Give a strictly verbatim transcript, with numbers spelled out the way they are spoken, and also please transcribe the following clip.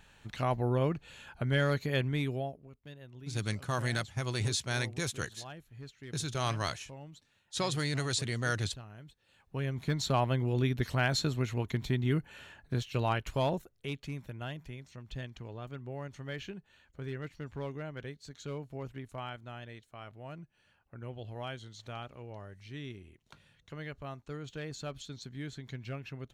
Cobble Road, America and Me, Walt Whitman and Lee have been carving up heavily Hispanic districts. This is Don Rush. Salisbury University Emeritus William Kinsolving will lead the classes, which will continue this July twelfth, eighteenth, and nineteenth from ten to eleven. More information for the enrichment program at eight six zero, four three five, nine eight five one or noble horizons dot org. Coming up on Thursday, substance abuse in conjunction with